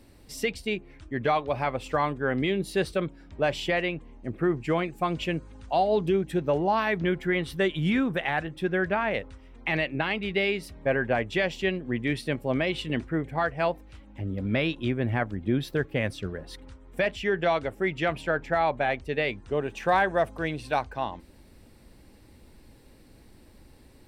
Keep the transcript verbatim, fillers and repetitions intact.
sixty, your dog will have a stronger immune system, less shedding, improved joint function, all due to the live nutrients that you've added to their diet. And at ninety days, better digestion, reduced inflammation, improved heart health, and you may even have reduced their cancer risk. Fetch your dog a free Jumpstart trial bag today. Go to try rough greens dot com.